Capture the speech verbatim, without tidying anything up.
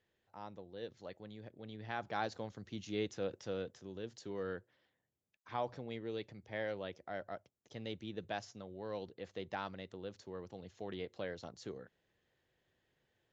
on the live. Like when you when you have guys going from P G A to to to the live tour, how can we really compare? Like, are, are can they be the best in the world if they dominate the live tour with only forty-eight players on tour?